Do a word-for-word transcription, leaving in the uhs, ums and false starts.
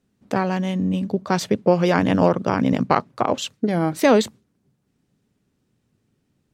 tällainen niin kuin kasvipohjainen orgaaninen pakkaus. Joo. Se olisi